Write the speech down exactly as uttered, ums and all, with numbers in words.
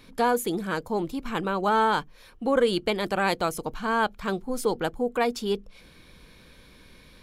เก้าสิงหาคมที่ผ่านมาว่าบุหรี่เป็นอันตรายต่อสุขภาพทั้งผู้สูบและผู้ใกล้ชิด